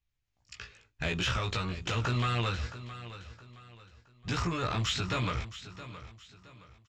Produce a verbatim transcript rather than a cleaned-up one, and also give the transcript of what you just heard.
Hij beschouwt dan telkenmale de Groene Amsterdammer